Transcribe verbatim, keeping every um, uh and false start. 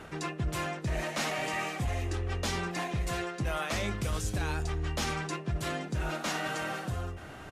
No, I ain't gon' stop.